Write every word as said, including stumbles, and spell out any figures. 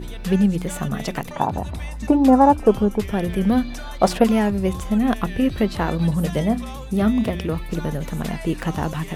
විනිවිද සමාජ කතිකාව. ඉතින් මෙවරත් සුපුරුදු පරිදිම ඔස්ට්‍රේලියාවේ වෙස්සෙන අපේ ප්‍රජාව මුහුණ දෙන යම් ගැටලුවක් පිළිබඳව තමයි අපි කතා බහ